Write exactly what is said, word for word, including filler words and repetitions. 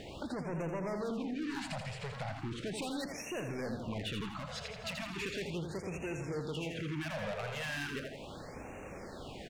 A podoba będzie taki spektakl, specjalnie wszedłem w Macie Bukowskiej. Ciekawe się tego, co to jest wydarzenie trójwymiarowe, a nie